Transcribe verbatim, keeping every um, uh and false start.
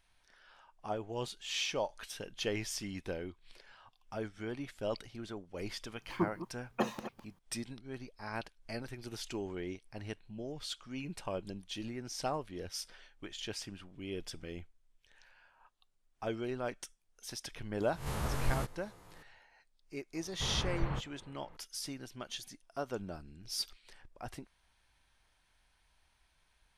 I was shocked at J C though. I really felt that he was a waste of a character. He didn't really add anything to the story, and he had more screen time than Gillian Salvius, which just seems weird to me. I really liked Sister Camilla as a character. It is a shame she was not seen as much as the other nuns, but I think